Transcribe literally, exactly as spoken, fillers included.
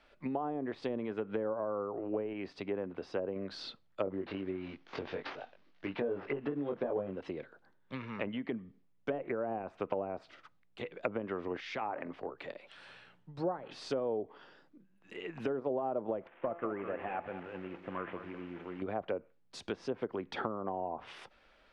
My understanding is that there are ways to get into the settings of your T V to fix that, because it didn't look that way in the theater. Mm-hmm. And you can bet your ass that the last Avengers was shot in four K. Right. So there's a lot of like fuckery that happens in these commercial T Vs where you have to specifically turn off